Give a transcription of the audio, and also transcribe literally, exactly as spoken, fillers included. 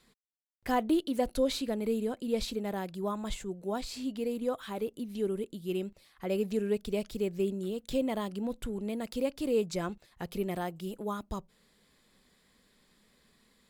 Kandi ithatũ ciganĩrĩirio iria cirĩ na rangi wa macungwa cihingĩrĩirio harĩ ithiũrũrĩ igĩrĩ, harĩa gĩthiũrũrĩ kĩrĩa kĩrĩ thĩiniĩ kĩna rangi mũtune na kĩrĩa kĩrĩ nja kĩrĩ na rangi wa purple.